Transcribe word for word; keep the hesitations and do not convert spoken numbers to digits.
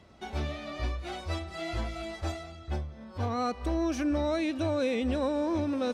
Atunci noi doi ne-om